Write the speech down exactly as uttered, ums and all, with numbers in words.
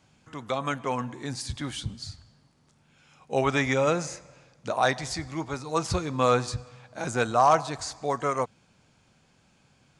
to government-owned institutions. Over the years, the I T C Group has also emerged as a large exporter of